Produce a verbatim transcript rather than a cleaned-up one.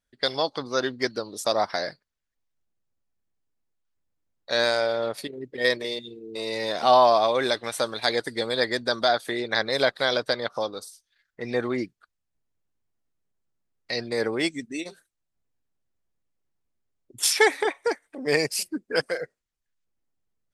كان موقف ظريف جدا بصراحة يعني. آه في ايه تاني؟ اه اقول لك مثلا من الحاجات الجميلة جدا بقى، فين هنقلك نقلة تانية خالص. النرويج. النرويج دي. ماشي.